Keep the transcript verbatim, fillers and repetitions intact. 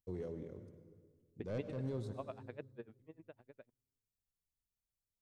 قوي قوي قوي. ده بتميل كميوزك. اه حاجات ب- بتميل انت حاجات